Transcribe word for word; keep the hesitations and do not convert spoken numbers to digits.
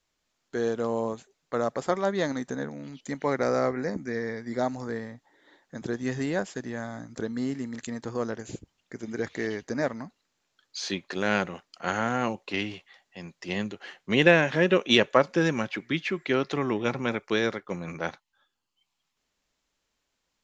pero para pasarla bien, ¿no? Y tener un tiempo agradable de, digamos, de entre diez días sería entre mil y mil quinientos dólares que tendrías que tener, ¿no? Sí, claro. Ah, ok, entiendo. Mira, Jairo, y aparte de Machu Picchu, ¿qué otro lugar me re- puede recomendar?